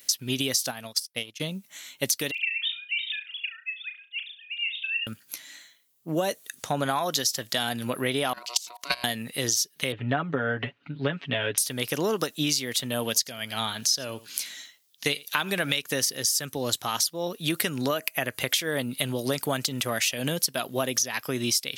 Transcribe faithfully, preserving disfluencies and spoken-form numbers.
mediastinal staging. It's good. What pulmonologists have done and what radiologists have done is they've numbered lymph nodes to make it a little bit easier to know what's going on. So they, I'm going to make this as simple as possible. You can look at a picture, and, and we'll link one into our show notes about what exactly these stations